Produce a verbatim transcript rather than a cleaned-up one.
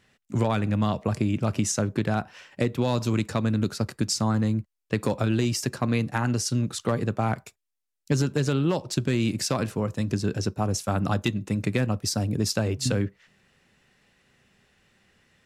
riling them up like he like he's so good at. Edouard's already come in and looks like a good signing. They've got Olise to come in. Anderson looks great at the back. There's a, there's a lot to be excited for, I think, as a, as a Palace fan. I didn't think, again, I'd be saying at this stage. So